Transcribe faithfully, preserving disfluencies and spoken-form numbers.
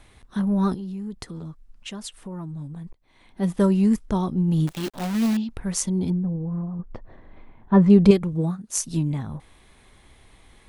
I want you to look just for a moment as though you thought me the only person in the world, as you did once, you know.